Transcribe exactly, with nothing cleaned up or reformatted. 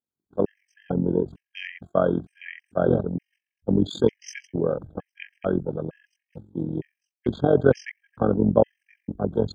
along with its fade, fade, and, and we've seen work over the last few years. Which hairdressing kind of involved, I guess,